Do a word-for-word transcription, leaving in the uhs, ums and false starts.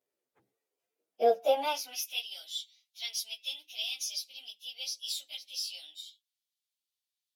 El tema és misteriós, transmetent creences primitives i supersticions.